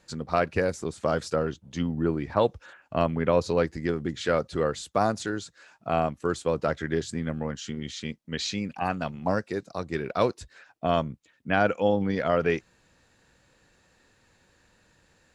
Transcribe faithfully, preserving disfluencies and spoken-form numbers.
in the podcast, those five stars do really help. Um, we'd also like to give a big shout out to our sponsors. Um, first of all, Doctor Dish, the number one machine, machine on the market. I'll get it out. Um, not only are they